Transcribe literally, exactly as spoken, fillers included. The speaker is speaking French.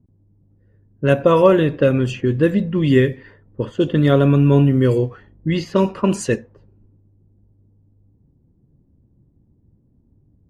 La parole est à Monsieur David Douillet, pour soutenir l'amendement numéro huit cent trente-sept.